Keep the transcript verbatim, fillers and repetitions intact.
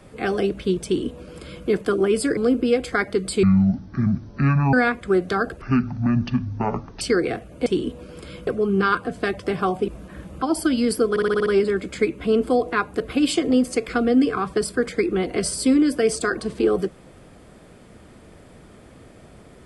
L A P T. If the laser only be attracted to and interact with dark pigmented bacteria, it will not affect the healthy. Also use the laser to treat painful app. The patient needs to come in the office for treatment as soon as they start to feel the